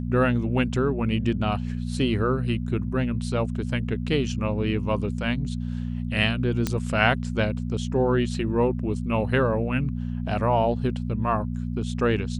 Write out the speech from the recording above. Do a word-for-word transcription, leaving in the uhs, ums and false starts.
During the winter, when he did not see her, he could bring himself to think occasionally of other things, and it is a fact that the stories he wrote with no heroine at all hit the mark the straightest.